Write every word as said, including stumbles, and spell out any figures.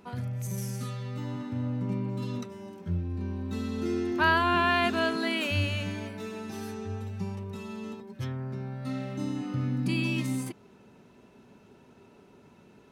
I believe